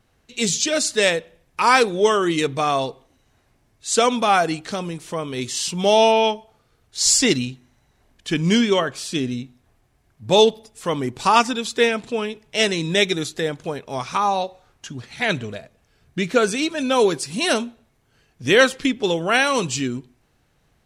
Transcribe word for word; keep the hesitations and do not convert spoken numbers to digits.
It's just that I worry about somebody coming from a small city to New York City, both from a positive standpoint and a negative standpoint on how to handle that. Because even though it's him, there's people around you